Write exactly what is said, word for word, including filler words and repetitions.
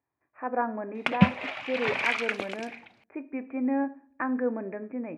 हाब्रां मोनैब्ला जेरै आगोर मोनो थिक बिब्दिनो आंगो मोनदों दिनै।